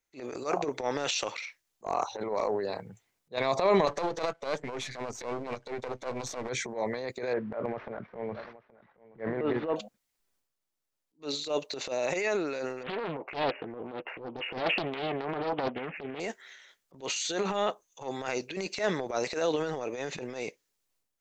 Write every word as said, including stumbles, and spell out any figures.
اللي بإيجار بأربعمية الشهر. اه حلو قوي يعني. يعني يعتبر مرتبه تلات آلاف، ما يقولش خمس، يقول مرتبه تلات آلاف مثلا، ما يبقاش أربعمية كده، يبقى له مثلا ألفين ونص. جميل جدا. بالظبط بالظبط فهي ال ال- هي المقياس، ما ما تبصلهاش ان هي ان هم بياخدوا أربعين في المية، بص لها هم هيدوني كام وبعد كده ياخدوا منهم أربعين في المية.